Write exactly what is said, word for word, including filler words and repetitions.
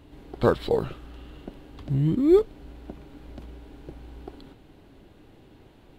Third floor. Whoop.